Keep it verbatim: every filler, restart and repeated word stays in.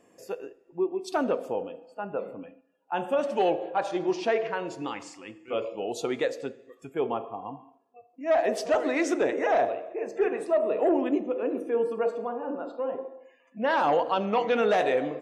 So, we'll stand up for me. Stand up for me. And first of all, actually, we'll shake hands nicely, first of all, so he gets to, to feel my palm. Yeah, it's lovely, isn't it? Yeah, yeah, it's good, it's lovely. Oh, and he, put, and he feels the rest of my hand, that's great. Now, I'm not going to let him